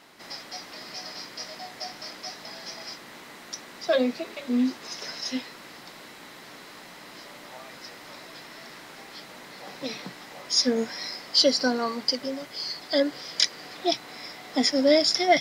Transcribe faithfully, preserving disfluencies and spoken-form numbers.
Sorry, I keep getting used to stuff too. Yeah, so it's just on normal T V now. Um, yeah, let's go there, let's do it.